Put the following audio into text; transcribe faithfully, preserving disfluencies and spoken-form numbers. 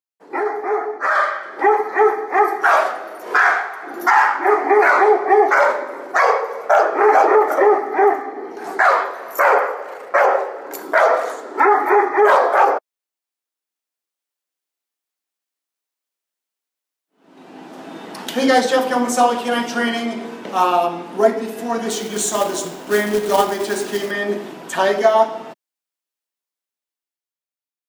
Hey guys, Jeff Gilman, Solid Canine Training. Um, right before this, you just saw this brand new dog that just came in, Tyga.